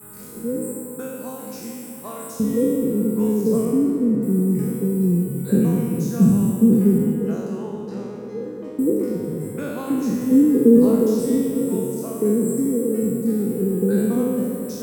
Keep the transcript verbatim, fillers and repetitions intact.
به هرچی گفتم به من